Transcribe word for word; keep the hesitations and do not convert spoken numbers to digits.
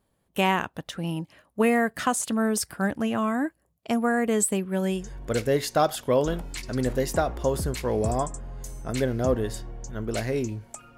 gap between where customers currently are and where it is they really... But if they stop scrolling, I mean, if they stop posting for a while, I'm going to notice and I'll be like, hey,